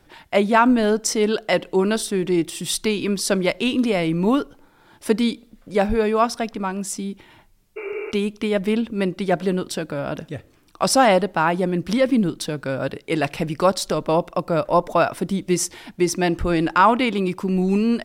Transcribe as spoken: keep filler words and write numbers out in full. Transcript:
Er jeg med til at understøtte et system, som jeg egentlig er imod? Fordi jeg hører jo også rigtig mange sige, det er ikke det, jeg vil, men det, jeg bliver nødt til at gøre det. Ja. Og så er det bare, jamen bliver vi nødt til at gøre det? Eller kan vi godt stoppe op og gøre oprør? Fordi hvis, hvis man på en afdeling i kommunen